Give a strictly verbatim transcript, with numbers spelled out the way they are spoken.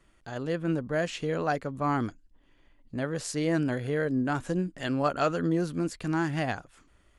I live in the brush here like a varmint, never seeing nor hearing nothing, and what other amusements can I have?